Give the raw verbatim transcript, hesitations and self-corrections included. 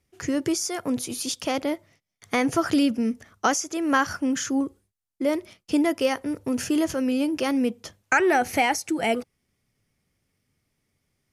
Kürbisse und Süßigkeiten einfach lieben. Außerdem machen Schulen, Kindergärten und viele Familien gern mit. Anna, fährst du eigentlich